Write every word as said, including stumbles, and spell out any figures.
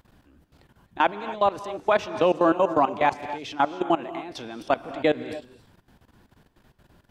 Now, I've been getting a lot of the same questions over and over on gasification. I really wanted to answer them, so I put together this